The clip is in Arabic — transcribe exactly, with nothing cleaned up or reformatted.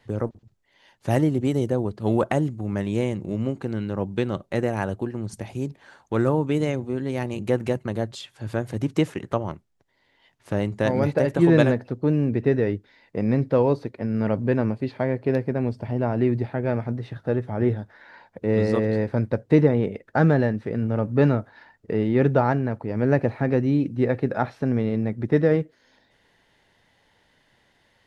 يا رب. فهل اللي بيدعي دوت هو قلبه مليان وممكن ان ربنا قادر على كل مستحيل، ولا هو بيدعي وبيقول لي يعني جت جت ما جاتش؟ فاهم؟ فدي بتفرق طبعا. فانت هو انت محتاج اكيد تاخد انك بالك. تكون بتدعي ان انت واثق ان ربنا مفيش حاجة كده كده مستحيلة عليه، ودي حاجة محدش يختلف عليها. بالظبط. إيه، فانت بتدعي املا في ان ربنا إيه، يرضى عنك ويعمل لك الحاجة دي. دي اكيد احسن من انك بتدعي